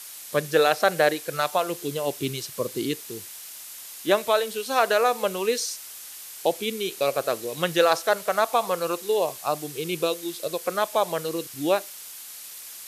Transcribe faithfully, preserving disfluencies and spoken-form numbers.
penjelasan dari kenapa lu punya opini seperti itu. Yang paling susah adalah menulis opini kalau kata gue. Menjelaskan kenapa menurut lu album ini bagus. Atau kenapa menurut gue